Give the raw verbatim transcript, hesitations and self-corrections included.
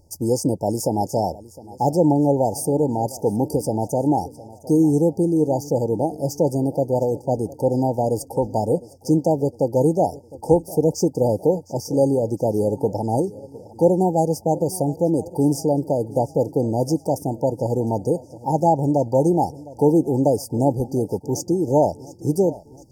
yes Nepali समाचार आज मंगलबार सोह्र मार्चको मुख्य समाचारमा केही युरोपेली राष्ट्रहरूमा एस्ट्राजेनेकाद्वारा उत्पादित कोरोना भाइरस खोपबारे चिन्ता व्यक्त गरिँदा खोप सुरक्षित रहेको अस्ट्रेलियाली अधिकारीहरूको भनाई, कोरोना भाइरसबाट संक्रमित क्वीन्सल्यान्डका एक डाक्टरको नजिकका सम्पर्कहरूमध्ये आधा भन्दा बढीमा कोभिड उन्नाइस नभेटिएको पुष्टि र हिजो